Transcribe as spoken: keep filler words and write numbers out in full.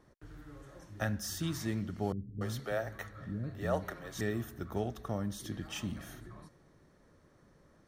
And seizing the boy's back, the alchemist gave the gold coins to the chief.